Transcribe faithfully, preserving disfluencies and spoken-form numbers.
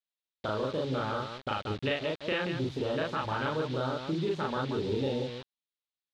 वयतालो तेन्ना तातूंतल्या एकट्यान दुसऱ्याल्या सामाना मदला तुजें सामान दवरलें